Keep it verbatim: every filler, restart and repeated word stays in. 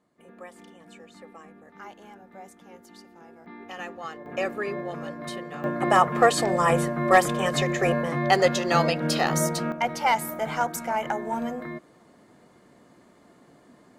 a breast cancer survivor. I am a breast cancer survivor. And I want every woman to know about personalized breast cancer treatment and the genomic test. A test that helps guide a woman